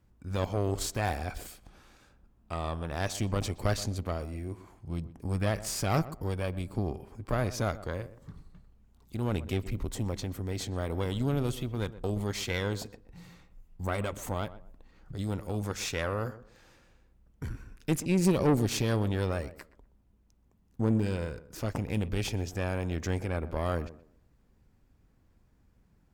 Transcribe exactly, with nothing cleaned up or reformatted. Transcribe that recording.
the whole staff um, and asked you a bunch of questions about you, would would that suck or would that be cool? It'd probably suck, right? You don't want to give people too much information right away. Are you one of those people that overshares right up front? Are you an oversharer? It's easy to overshare when you're like, when the fucking inhibition is down and you're drinking at a bar.